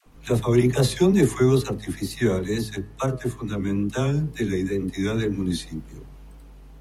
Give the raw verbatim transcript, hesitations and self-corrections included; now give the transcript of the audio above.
La fabricación de fuegos artificiales es parte fundamental de la identidad del municipio.